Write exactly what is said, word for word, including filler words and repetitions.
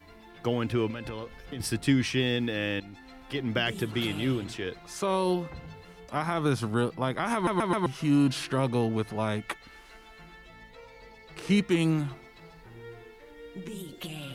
going to a mental institution and getting back to being you and shit? So I have this real, like, I have, I have a huge struggle with, like, keeping... Be gay.